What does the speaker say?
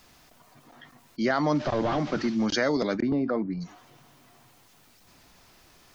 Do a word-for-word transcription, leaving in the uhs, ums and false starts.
Hi ha a Montalbà un petit museu de la vinya i del vi.